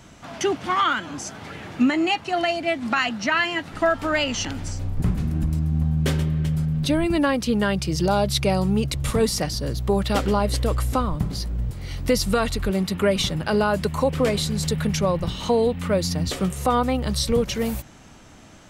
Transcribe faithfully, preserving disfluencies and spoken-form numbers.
to pawns manipulated by giant corporations. During the nineteen nineties, large-scale meat processors bought up livestock farms. This vertical integration allowed the corporations to control the whole process from farming and slaughtering